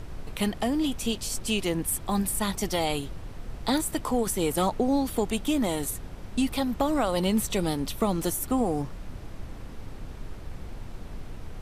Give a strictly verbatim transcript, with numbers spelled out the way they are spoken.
can only teach students on Saturday. As the courses are all for beginners, you can borrow an instrument from the school.